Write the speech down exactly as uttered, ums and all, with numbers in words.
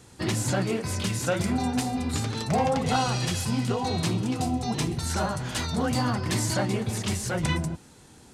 Ты Советский Союз, мой адрес не дом и не улица, мой адрес Советский Союз.